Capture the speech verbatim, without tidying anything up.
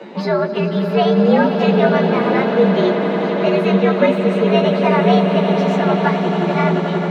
Yo te disegno del mio mandala qui, per esempio questi si vede chiaramente che ci sono particolari